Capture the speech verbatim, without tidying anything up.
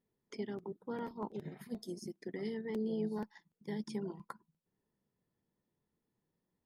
Ihutira gukoraho ubuvugizi turebe niba byakemuka